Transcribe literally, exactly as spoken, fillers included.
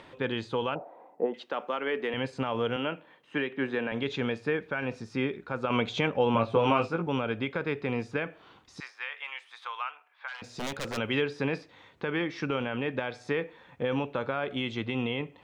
derecesi olan e, kitaplar ve deneme sınavlarının sürekli üzerinden geçilmesi fen lisesi kazanmak için olmazsa olmazdır. Bunlara dikkat ettiğinizde siz de en üst lise olan fen lisesini kazanabilirsiniz. Tabii şu da önemli, dersi e, mutlaka iyice dinleyin.